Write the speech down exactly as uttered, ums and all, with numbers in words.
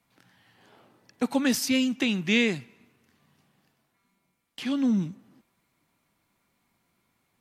eu comecei a entender que eu não,